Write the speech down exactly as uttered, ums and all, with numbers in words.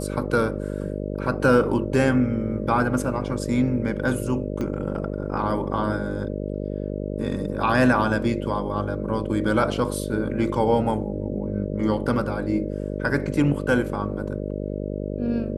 حتى حتى قدام بعد مثلا عشر سنين ما يبقاش زوج ع- ع- عالة على بيته أو على مراته، يبقى لأ شخص ليه قوامة و- ويعتمد عليه. حاجات كتير مختلفة عامة. امم